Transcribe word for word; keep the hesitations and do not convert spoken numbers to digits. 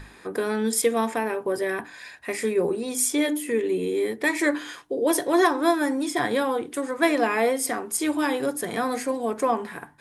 跟西方发达国家还是有一些距离，但是我我想我想问问，你想要就是未来想计划一个怎样的生活状态？